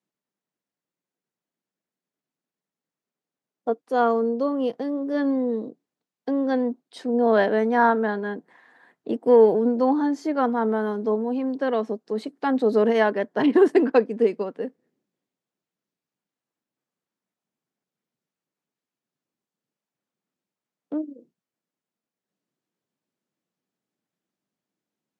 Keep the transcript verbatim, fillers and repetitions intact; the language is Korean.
맞아. 운동이 은근 은근 중요해. 왜냐하면은 이거 운동 한 시간 하면은 너무 힘들어서 또 '식단 조절해야겠다.' 이런 생각이 들거든. 음.